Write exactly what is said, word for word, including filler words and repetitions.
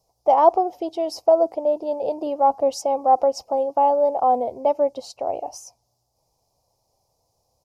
The album features fellow Canadian indie rocker Sam Roberts playing violin on "Never Destroy Us".